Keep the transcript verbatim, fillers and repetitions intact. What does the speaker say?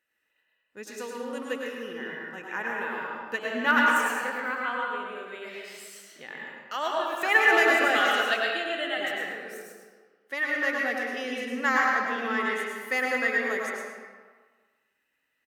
which is a little bit cleaner. Like, I don't know. But not sucker for a Halloween movie. Yeah. Oh, Phantom of the Megaplex. Like, give it an extra boost. Phantom of the Megaplex is not a B minus. Phantom of the Megaplex